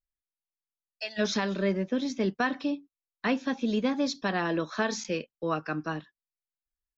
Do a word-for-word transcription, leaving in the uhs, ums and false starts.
En los alrededores del parque hay facilidades para alojarse o acampar.